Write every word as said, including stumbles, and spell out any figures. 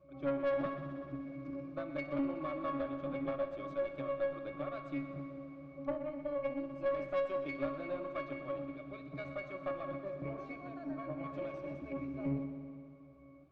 Będę mam nam dać o declarație, o să ne chemăm pentru declarație. Stați un pic, la D N A nu facem politică. Politica se face în Parlament. Vă mulțumesc.